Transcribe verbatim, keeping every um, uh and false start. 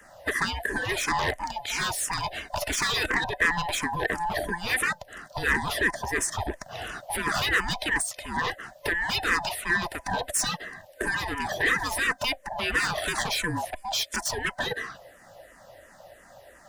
לפעמים קורה שבעת מגיע השר, אז קשה לאחד הפעמים בשבוע, אני מחויבת להאריך לי את חוזה שכירות. ולכן אני כמזכירה תמיד העדיף לי את האופציה כל עוד אני יכולה, וזה הטיפ בעיניי הכי חשוב שתצאו מפה.